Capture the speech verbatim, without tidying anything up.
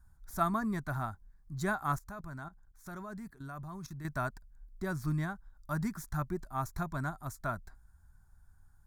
सामान्यतः ज्या आस्थापना सर्वाधिक लाभांश देतात त्या जुन्या, अधिक स्थापित आस्थापना असतात.